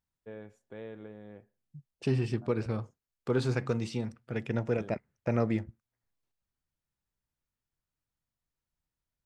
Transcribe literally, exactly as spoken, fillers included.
es tele, Sí, sí, sí, por eso, por eso esa condición, para que no fuera sí. tan, tan obvio.